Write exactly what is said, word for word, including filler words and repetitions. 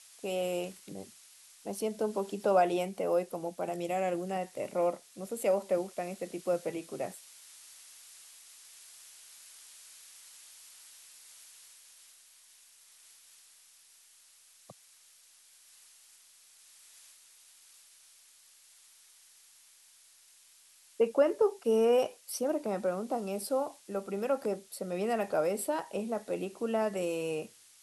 que me, me siento un poquito valiente hoy como para mirar alguna de terror. No sé si a vos te gustan este tipo de películas. Te cuento que siempre que me preguntan eso, lo primero que se me viene a la cabeza es la película de